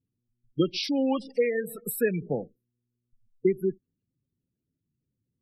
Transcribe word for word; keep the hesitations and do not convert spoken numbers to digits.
The truth is simple. If the